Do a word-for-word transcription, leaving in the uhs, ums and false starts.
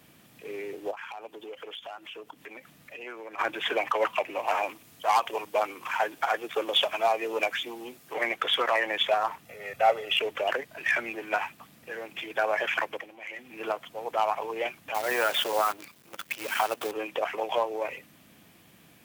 وحالة ضوء فلسطين شو قدمي أيوة هذا السلام كبر قبله ساعات والبان حاجة ولا صحنا هذه ونكسي وين كسر عيني ساعة دعوة شو كاري الحمد لله يرونتي دعوة حفر بدنا مهم لا تبغى دعوة عويا دعوة سواء مركي حالة ضوء انت أحلوها هواي